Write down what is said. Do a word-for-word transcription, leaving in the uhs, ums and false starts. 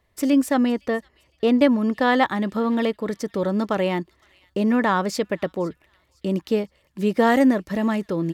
Counselling സമയത്ത് എൻറെ മുൻകാല അനുഭവങ്ങളെക്കുറിച്ച് തുറന്നുപറയാൻ എന്നോട് ആവശ്യപ്പെട്ടപ്പോൾ എനിക്ക് വികാരനിർഭരമായി തോന്നി.